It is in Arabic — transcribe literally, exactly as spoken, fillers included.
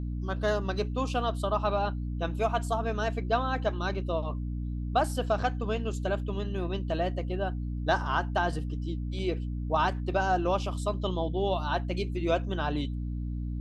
ما ك... ما جبتوش انا بصراحه بقى. كان في واحد صاحبي معايا في الجامعه كان معاه جيتار، بس فاخدته منه، استلفته منه يومين ثلاثه كده. لا قعدت اعزف كتير، وقعدت بقى اللي هو شخصنت الموضوع، قعدت اجيب فيديوهات من على اليوتيوب